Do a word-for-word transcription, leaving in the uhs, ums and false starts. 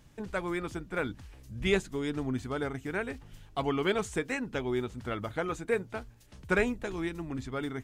treinta gobiernos central, diez gobiernos municipales regionales, a por lo menos setenta gobiernos central, bajarlo a setenta, treinta gobiernos municipales y